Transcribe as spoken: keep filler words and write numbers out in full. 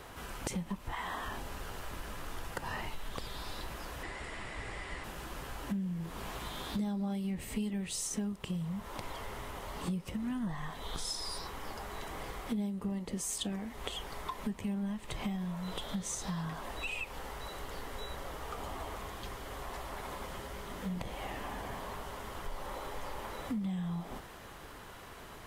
to the back. Good. Hmm. Now while your feet are soaking, you can relax. And I'm going to start with your left hand massage. And there. Now,